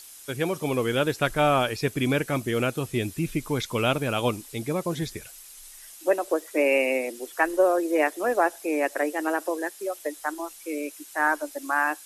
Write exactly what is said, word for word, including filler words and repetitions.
Decíamos, como novedad destaca ese primer campeonato científico escolar de Aragón. ¿En qué va a consistir? Bueno, pues eh, buscando ideas nuevas que atraigan a la población, pensamos que quizá donde más